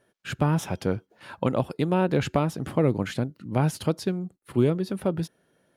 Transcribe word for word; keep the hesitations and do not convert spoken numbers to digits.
Spaß hatte und auch immer der Spaß im Vordergrund stand, war es trotzdem früher ein bisschen verbissen?